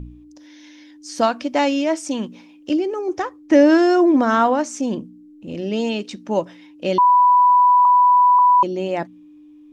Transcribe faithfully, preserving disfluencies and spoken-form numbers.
Só que daí, assim, ele não tá tão mal assim. Ele, tipo, ele ele é